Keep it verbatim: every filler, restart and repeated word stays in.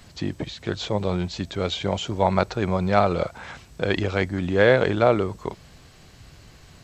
puisqu'elles sont dans une situation souvent matrimoniale euh, irrégulière. Et là, le